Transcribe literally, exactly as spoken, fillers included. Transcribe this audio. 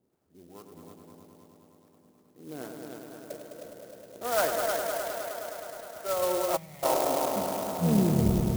You're working on it. Amen. All right. So. Uh,